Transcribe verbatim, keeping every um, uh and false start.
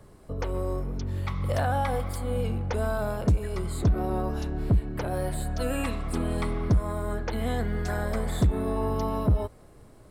Я тебя искал каждый день, но не нашел.